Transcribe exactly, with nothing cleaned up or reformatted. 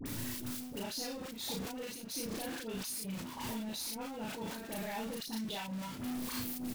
La seu principal és la ciutat del cim, on es troba la cocatedral de Sant Jaume.